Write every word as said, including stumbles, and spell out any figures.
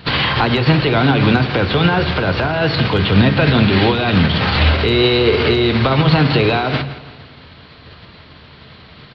Ayer se entregaron algunas personas, frazadas y colchonetas donde hubo daños. Eh, eh, vamos a entregar